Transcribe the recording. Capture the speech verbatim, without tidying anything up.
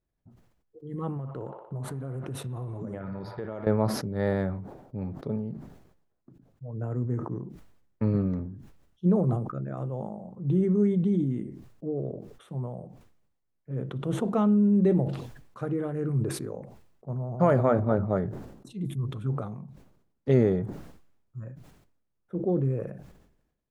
にまんまと乗せられてしまうのがいや、乗せられますね。本当に。もうなるべく。うん。昨日なんかね、あの ディーブイディー をその、えーと、図書館でも借りられるんですよ。このはいはいはいはい。私立の図書館、ええ。ね、そこで